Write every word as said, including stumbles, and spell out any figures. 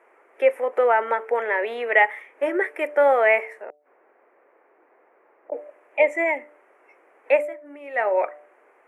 qué foto va más por la vibra, es más que todo eso. Ese, esa es mi labor.